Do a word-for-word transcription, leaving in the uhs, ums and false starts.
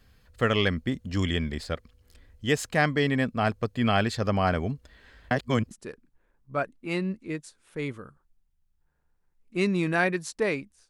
Federal M P Julian leisure. Yes ക്യാമ്പയിനിന് നാൽപ്പത്തിനാല് ശതമാനവും But in its favor. In the United States,